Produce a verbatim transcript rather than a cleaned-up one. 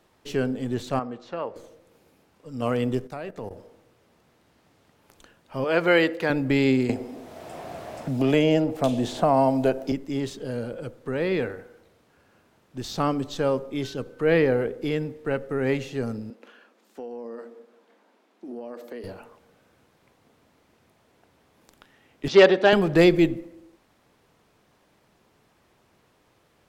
in the psalm itself, nor in the title. However, it can be gleaned from the psalm that it is a, a prayer. The psalm itself is a prayer in preparation for warfare. You see, at the time of David,